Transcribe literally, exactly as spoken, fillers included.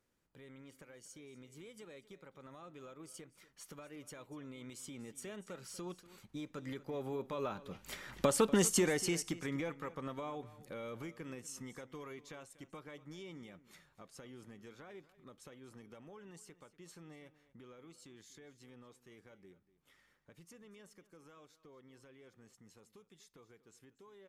Прэм'ер-міністр Расіі Медведзева, які прапанаваў Беларусі стварыць агульны эмісійны цэнтр, суд і падліковую палату. Па сутнасці, расійскі прэм'ер прапанаваў выканаць некаторыя часткі пагаднення аб саюзнай дзяржаве, аб саюзных дамоўленасцях, падпісаныя Беларусі яшчэ ў дзевяностыя гады. Афіцыйны Менск адказаў, што незалежнасць не саступіць, што гэта святое,